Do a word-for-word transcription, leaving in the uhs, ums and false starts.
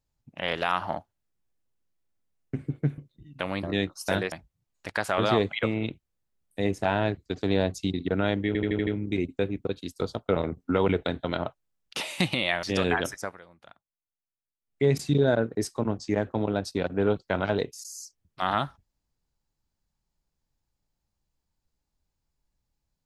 El ajo. Está muy Cambio está. celeste. Este cazador No de sé, es vampiros. que, exacto, eso le iba a decir. Yo no vi vi un videito así todo chistoso, pero luego le cuento mejor. A ver, tú Mira yo. haces esa pregunta. ¿Qué ciudad es conocida como la ciudad de los canales? Ajá.